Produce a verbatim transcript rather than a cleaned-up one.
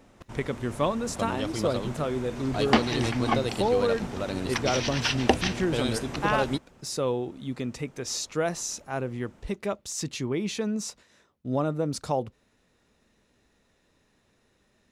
Pick up your phone this time, so I can tell you that Uber is moving forward. They've got a bunch of new features on their app, so you can take the stress out of your pickup situations. One of them's called